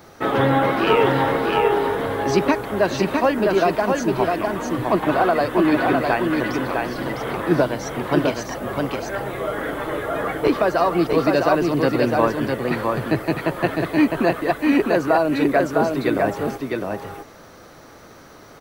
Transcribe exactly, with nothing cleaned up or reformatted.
Sie packten das Schiff voll mit ihrer ganzen Hoffnung und mit allerlei unnötigen kleinen Überresten von Gästen, von Gästen. Ich weiß auch nicht, wo ich Sie das alles nicht, unterbringen, das alles unterbringen wollten. Naja, das waren schon ganz lustige Leute.